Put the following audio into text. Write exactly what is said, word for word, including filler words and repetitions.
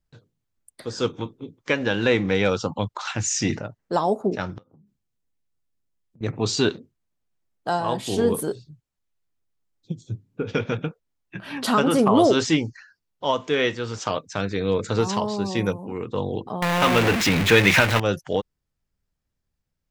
不是不跟人类没有什么关系的，老虎，这样的也不是老呃，狮虎，子，它是长颈鹿。草食性。哦，对，就是长长颈鹿，它是草食性的哺哦乳动物。它们的哦颈椎，你看它们脖